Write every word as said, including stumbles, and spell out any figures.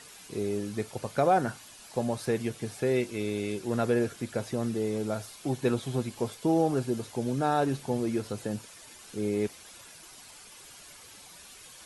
eh, de Copacabana. Como ser, yo que sé, eh, una breve explicación de, las, de los usos y costumbres de los comunarios, cómo ellos hacen, eh,